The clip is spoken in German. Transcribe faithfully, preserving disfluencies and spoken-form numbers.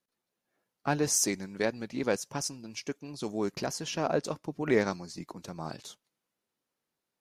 Alle Szenen werden mit jeweils passenden Stücken sowohl klassischer als auch populärer Musik untermalt.